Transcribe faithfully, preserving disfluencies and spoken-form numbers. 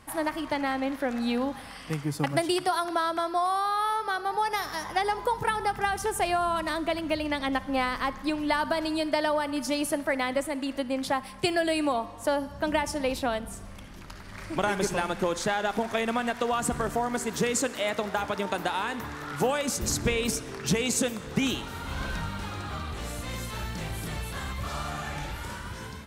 na nakita namin from you. Thank you so much. At nandito ang mama mo. Mama mo, na, alam kong proud na proud siya sa'yo na ang galing-galing ng anak niya. At yung laban ninyong dalawa ni Jason Fernandez, nandito din siya. Tinuloy mo. So, congratulations. Maraming salamat, Coach Sara. Kung kayo naman natuwa sa performance ni Jason, etong dapat yung tandaan. Voice space Jason D.